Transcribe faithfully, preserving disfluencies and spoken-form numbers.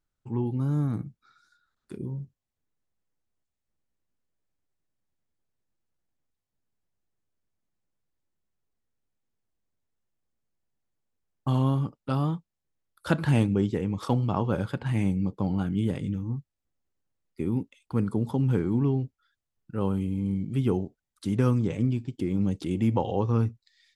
luôn á, kiểu ờ đó, khách hàng bị vậy mà không bảo vệ khách hàng mà còn làm như vậy nữa, kiểu mình cũng không hiểu luôn. Rồi ví dụ chỉ đơn giản như cái chuyện mà chị đi bộ thôi,